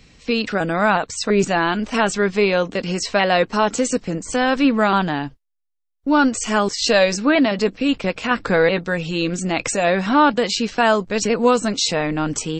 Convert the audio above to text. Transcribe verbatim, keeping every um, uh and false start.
Feat runner-up Sreesanth has revealed that his fellow participant Survi Rana, once health show's winner Deepika Kakkar Ibrahim's neck so hard that she fell, but it wasn't shown on T V.